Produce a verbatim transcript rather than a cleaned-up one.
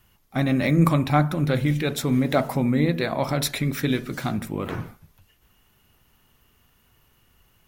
Einen engen Kontakt unterhielt er zu Metacomé, der auch als King Philip bekannt wurde.